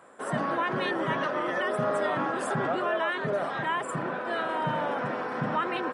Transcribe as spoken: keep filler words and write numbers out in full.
Sunt oameni, dacă vă uitați în Miss Rubiola, da, sunt uh, oameni